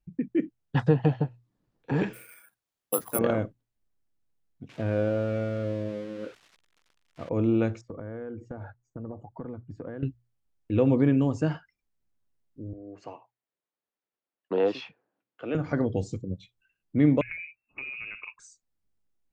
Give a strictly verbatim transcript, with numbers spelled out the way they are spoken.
ادخل يا عم. تمام. أه... اقول لك سؤال سهل، استنى بقى افكر لك في سؤال اللي هو ما بين ان هو سهل وصعب. ماشي. ماشي. خلينا في حاجه متوسطه. ماشي. مين بقى